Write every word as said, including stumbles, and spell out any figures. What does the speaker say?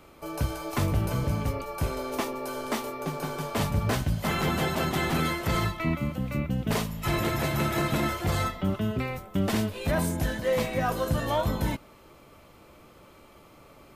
Yesterday I was alone.